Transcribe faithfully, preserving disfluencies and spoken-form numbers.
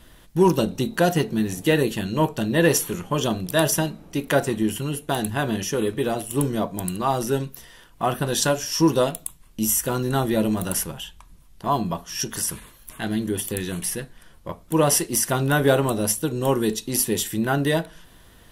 Burada dikkat etmeniz gereken nokta neresidir hocam dersen dikkat ediyorsunuz. Ben hemen şöyle biraz zoom yapmam lazım. Arkadaşlar şurada İskandinav Yarımadası var. Tamam mı? Bak şu kısım. Hemen göstereceğim size. Bak burası İskandinav Yarımadası'dır. Norveç, İsveç, Finlandiya.